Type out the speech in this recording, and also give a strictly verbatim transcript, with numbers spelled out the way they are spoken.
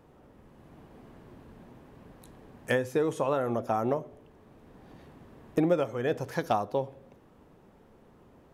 ee si u socdaan inuu naqaano in madaxweynaha tad ka qaato